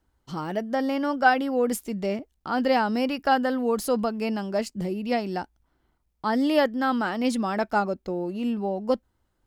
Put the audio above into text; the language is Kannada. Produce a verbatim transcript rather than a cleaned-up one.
ಭಾರತ್ದಲ್ಲೇನೋ ಗಾಡಿ ಓಡಿಸ್ತಿದ್ದೆ, ಆದ್ರೆ ಅಮೆರಿಕಾದಲ್ಲ್ ಓಡ್ಸೋ ಬಗ್ಗೆ ನಂಗಷ್ಟ್ ಧೈರ್ಯ ಇಲ್ಲ. ಅಲ್ಲಿ ಅದ್ನ ಮ್ಯಾನೇಜ್ ಮಾಡಕ್ಕಾಗತ್ತೋ ಇಲ್ವೋ ಗೊತ್ತಿಲ್ಲ.